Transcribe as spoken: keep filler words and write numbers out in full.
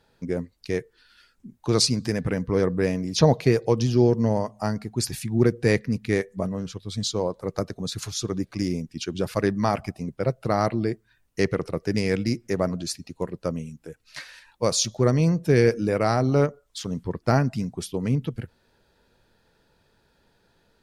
che cosa si intende per employer branding? Diciamo che oggigiorno anche queste figure tecniche vanno in un certo senso trattate come se fossero dei clienti, cioè bisogna fare il marketing per attrarli e per trattenerli e vanno gestiti correttamente. Ora, sicuramente le R A L sono importanti in questo momento per